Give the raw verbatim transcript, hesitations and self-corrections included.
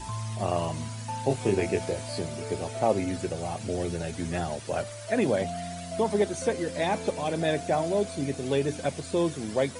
Um, hopefully they get that soon, because I'll probably use it a lot more than I do now. But anyway, don't forget to set your app to automatic download so you get the latest episodes right